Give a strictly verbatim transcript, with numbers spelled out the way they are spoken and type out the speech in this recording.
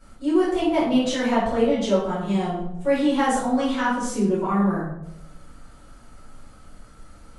You would think that nature had played a joke on him, for he has only half a suit of armor.